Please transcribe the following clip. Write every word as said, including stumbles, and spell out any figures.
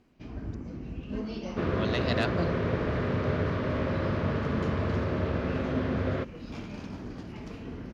Boleh, ada apa?